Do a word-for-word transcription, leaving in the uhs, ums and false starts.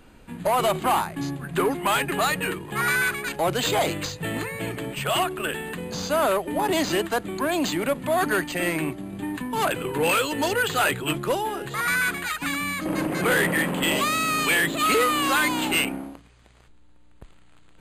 Or the fries? Don't mind if I do. Or the shakes? Mm, chocolate. Sir, what is it that brings you to Burger King? Why, the Royal Motorcycle, of course. Burger King, where kids are king.